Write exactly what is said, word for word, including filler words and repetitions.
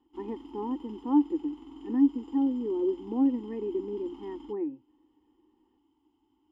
I have thought and thought of it, and I can tell you I was more than ready to meet him halfway.